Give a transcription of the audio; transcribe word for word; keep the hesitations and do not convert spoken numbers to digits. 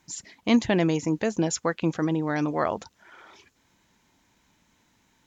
into an amazing business working from anywhere in the world.